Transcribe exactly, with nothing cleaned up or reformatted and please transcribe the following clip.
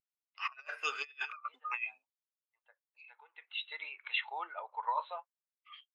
حاجات غير يعني. أنت أنت كنت بتشتري كشكول أو كراسة